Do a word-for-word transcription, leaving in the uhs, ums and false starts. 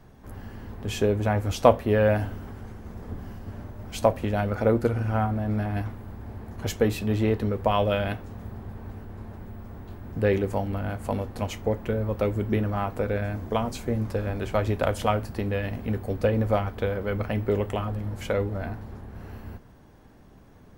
Dus uh, we zijn van stapje, stapje zijn we groter gegaan en uh, gespecialiseerd in bepaalde delen van, uh, van het transport uh, wat over het binnenwater uh, plaatsvindt. Uh, dus wij zitten uitsluitend in de, in de containervaart. Uh, we hebben geen bulklading of zo. Uh.